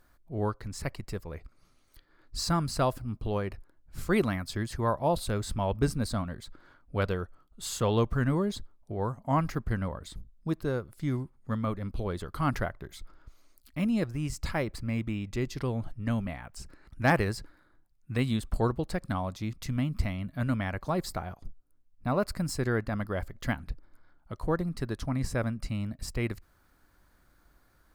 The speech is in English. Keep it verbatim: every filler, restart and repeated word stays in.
or consecutively. Some self-employed freelancers who are also small business owners, whether solopreneurs or entrepreneurs, with a few remote employees or contractors. Any of these types may be digital nomads. That is, they use portable technology to maintain a nomadic lifestyle. Now let's consider a demographic trend. According to the twenty seventeen State of